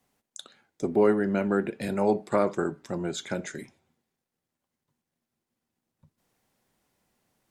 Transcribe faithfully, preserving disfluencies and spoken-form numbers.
The boy remembered an old proverb from his country.